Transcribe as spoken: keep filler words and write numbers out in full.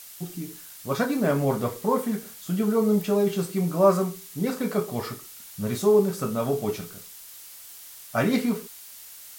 лошадиная морда в профиль с удивленным человеческим глазом, несколько кошек, нарисованных с одного почерка. Арефьев